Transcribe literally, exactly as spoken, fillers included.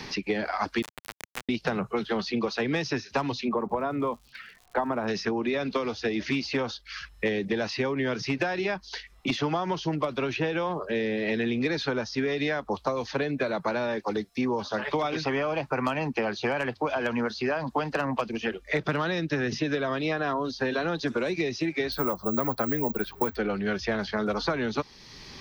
así que a lista en los próximos cinco o seis meses. Estamos incorporando cámaras de seguridad en todos los edificios eh, de la ciudad universitaria y sumamos un patrullero eh, en el ingreso de la Siberia apostado frente a la parada de colectivos actual. Lo que se ve ahora es permanente, al llegar a la, a la universidad encuentran un patrullero. Es permanente, es de siete de la mañana a once de la noche, pero hay que decir que eso lo afrontamos también con presupuesto de la Universidad Nacional de Rosario. Nosotros